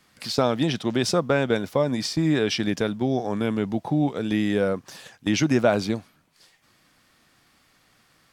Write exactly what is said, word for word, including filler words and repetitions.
qui s'en vient. J'ai trouvé ça bien, bien le fun. Ici, chez les Talbot, on aime beaucoup les, euh, les jeux d'évasion.